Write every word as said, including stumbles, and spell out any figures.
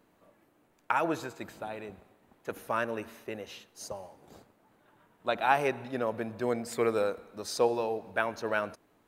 I was just excited to finally finish songs. Like I had, you know, been doing sort of the, the solo bounce around